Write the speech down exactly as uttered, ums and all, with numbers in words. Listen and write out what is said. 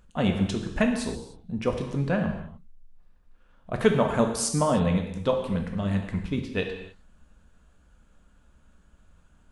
I even took a pencil and jotted them down. I could not help smiling at the document when I had completed it.